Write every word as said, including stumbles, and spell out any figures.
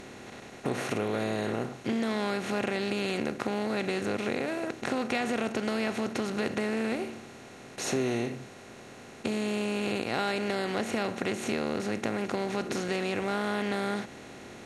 Uf, re bueno. No, y fue re lindo como ver eso, re... Como que hace rato no veía fotos de bebé. Sí. Eh, ay, no, demasiado precioso. Y también como fotos de mi hermana.